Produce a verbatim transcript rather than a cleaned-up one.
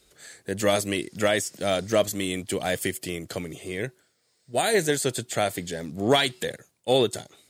that drives me drives uh, drops me into I fifteen coming here. Why is there such a traffic jam right there all the time?